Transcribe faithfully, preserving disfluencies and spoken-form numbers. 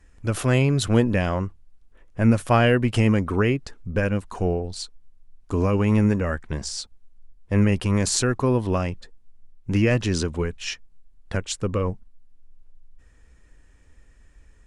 The flames went down, and the fire became a great bed of coals, glowing in the darkness, and making a circle of light, the edges of which touched the boat.